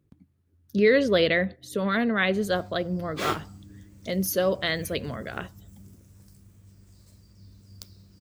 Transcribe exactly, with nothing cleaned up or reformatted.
Years later, Sauron rises up like Morgoth, and so ends like Morgoth.